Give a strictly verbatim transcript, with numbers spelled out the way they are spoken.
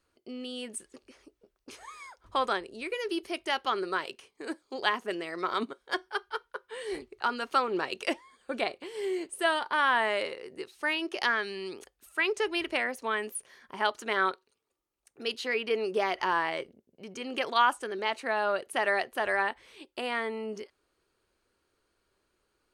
needs... Hold on. You're going to be picked up on the mic. Laughing there, Mom. On the phone mic. Okay. So, uh, Frank, um, Frank took me to Paris once. I helped him out. Made sure he didn't get, uh, didn't get lost in the metro, et cetera, et cetera. And